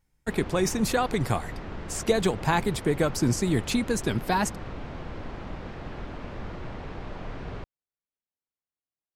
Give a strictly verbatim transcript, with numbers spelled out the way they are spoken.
Marketplace and shopping cart. Schedule package pickups and see your cheapest and fast